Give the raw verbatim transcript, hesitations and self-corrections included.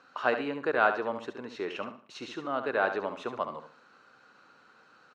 ഹരിയങ്ക രാജവംശത്തിനു ശേഷം ശിശുനാഗ രാജവംശം വന്നു.